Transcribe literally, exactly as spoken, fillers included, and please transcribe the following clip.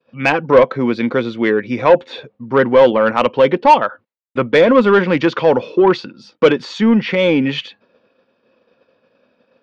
Matt Brook, who was in Chris is Weird, he helped Bridwell learn how to play guitar. The band was originally just called Horses, but it soon changed